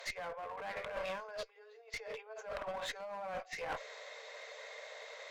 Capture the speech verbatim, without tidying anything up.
Valencià, valorar i premiar les millors iniciatives de promoció del valencià.